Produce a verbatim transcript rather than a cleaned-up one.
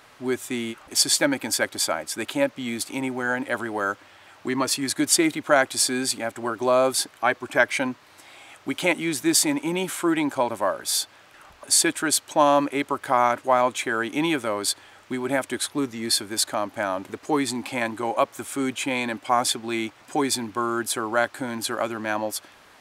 with the systemic insecticides. They can't be used anywhere and everywhere. We must use good safety practices. You have to wear gloves, eye protection. We can't use this in any fruiting cultivars. Citrus, plum, apricot, wild cherry, any of those, we would have to exclude the use of this compound. The poison can go up the food chain and possibly poison birds or raccoons or other mammals.